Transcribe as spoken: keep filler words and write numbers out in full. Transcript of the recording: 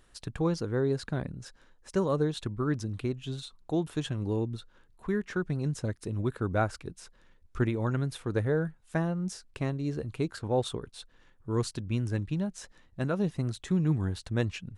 to toys of various kinds, still others to birds in cages, goldfish in globes, queer chirping insects in wicker baskets, pretty ornaments for the hair, fans, candies, and cakes of all sorts, roasted beans and peanuts, and other things too numerous to mention.